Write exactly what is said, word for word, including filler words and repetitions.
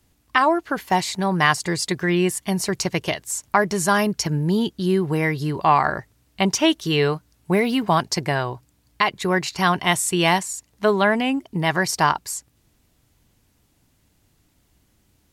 Our professional master's degrees and certificates are designed to meet you where you are and take you where you want to go. At Georgetown S C S, the learning never stops.